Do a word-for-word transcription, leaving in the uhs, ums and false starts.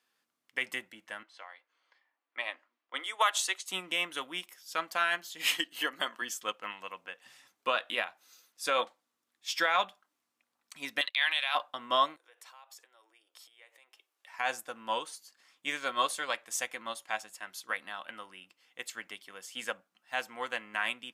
They did beat them, sorry. Man, when you watch sixteen games a week, sometimes your memory's slipping a little bit. But yeah, so Stroud, he's been airing it out among the tops in the league. He, I think, has the most, either the most or like the second most pass attempts right now in the league. It's ridiculous. He's a has more than ninety